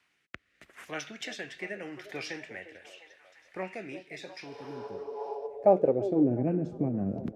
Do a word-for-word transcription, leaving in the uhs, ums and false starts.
Les dutxes ens queden a uns dos-cents metres, però el camí és absolutament pla. Cal travessar una gran esplanada.